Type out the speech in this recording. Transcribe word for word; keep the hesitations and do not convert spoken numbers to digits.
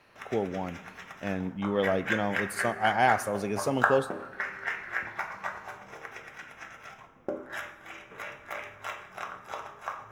Core one, and you were like, you know, it's. Some, I asked, I was like, is someone close?